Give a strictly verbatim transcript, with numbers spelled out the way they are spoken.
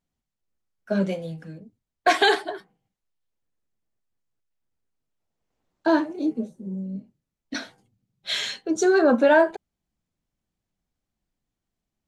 ガーデニング。あ、いいですね。うちも今プランタ